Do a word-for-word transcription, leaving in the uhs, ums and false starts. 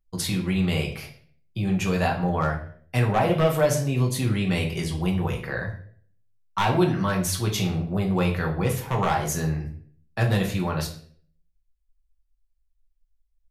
two Remake, you enjoy that more. And right above Resident Evil two Remake is Wind Waker. I wouldn't mind switching Wind Waker with Horizon, and then if you want to